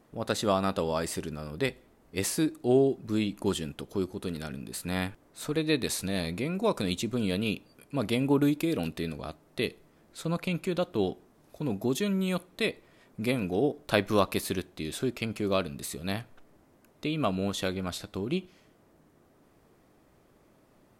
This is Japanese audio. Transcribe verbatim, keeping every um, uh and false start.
私はあなたを愛するなので エスオーブイ 語順とこういうことになるんですね。それでですね、言語学の一分野に、まあ、言語類型論っていうのがあって、その研究だとこの語順によって言語をタイプ分けするっていうそういう研究があるんですよね。で、今申し上げました通り